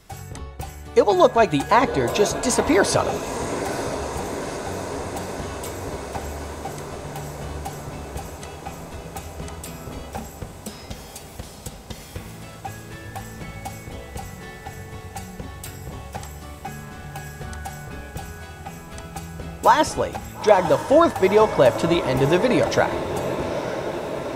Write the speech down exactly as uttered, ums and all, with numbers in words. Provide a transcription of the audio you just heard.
It will look like the actor just disappears suddenly. Lastly, drag the fourth video clip to the end of the video track.